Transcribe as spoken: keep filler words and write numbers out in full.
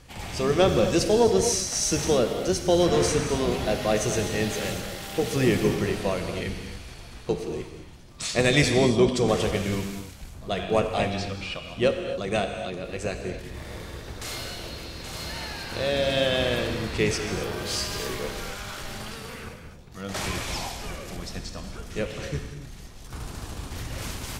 So remember, just follow those simple, just follow those simple advices and hints, and hopefully you'll go pretty far in the game. Hopefully, and at least it won't look so much like a noob, like what I'm just gonna shot. Yep, like that, like that, exactly. And case closed. There you go. Remember, always head stomp. Yep.